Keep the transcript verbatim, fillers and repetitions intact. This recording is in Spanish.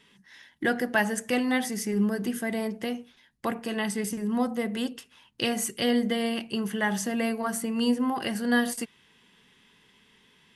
Lo que pasa es que el narcisismo es diferente porque el narcisismo de Vic es el de inflarse el ego a sí mismo, es un narcisismo